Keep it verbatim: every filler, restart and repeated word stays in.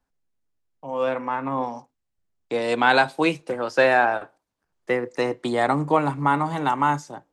Joder, hermano, qué mala fuiste, o sea, te, te pillaron con las manos en la masa.